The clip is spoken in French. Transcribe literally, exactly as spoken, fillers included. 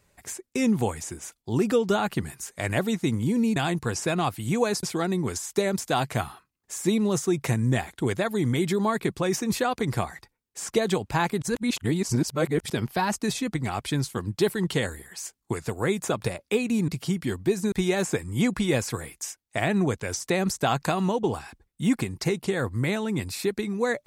invoices, legal documents, and everything you need. nine percent off U S running with Stamps dot com. Seamlessly connect with every major marketplace and shopping cart. Schedule packages and fastest shipping options from different carriers. With rates up to eighty to keep your business P S and U P S rates. And with the Stamps dot com mobile app, you can take care of mailing and shipping wherever